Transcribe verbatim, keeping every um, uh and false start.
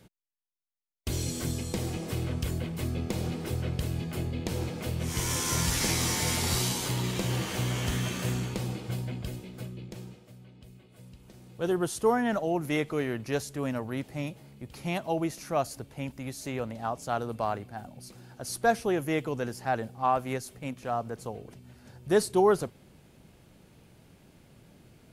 Whether restoring an old vehicle or you're just doing a repaint, you can't always trust the paint that you see on the outside of the body panels, especially a vehicle that has had an obvious paint job that's old. This door is a